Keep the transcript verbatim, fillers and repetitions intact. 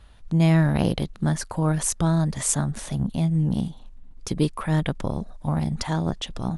narrated must correspond to something in me to be credible or intelligible.